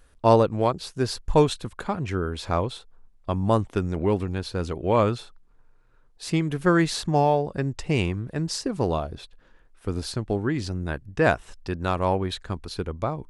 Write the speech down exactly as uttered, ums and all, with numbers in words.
All at once this post of conjurer's house, a month in the wilderness as it was, seemed very small and tame and civilized, for the simple reason that death did not always compass it about.